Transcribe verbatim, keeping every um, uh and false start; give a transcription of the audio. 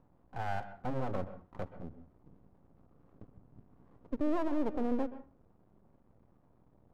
Uh, another question. Do you have any recommended